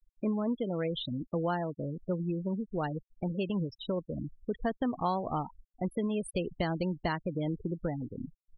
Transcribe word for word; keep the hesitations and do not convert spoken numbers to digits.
In one generation, a wilder, though using his wife and hating his children, would cut them all off and send the estate bounding back again to the Brandons.